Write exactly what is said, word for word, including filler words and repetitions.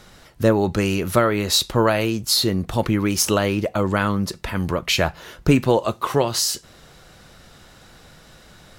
There will be various parades in Poppy Wreaths laid around Pembrokeshire. People across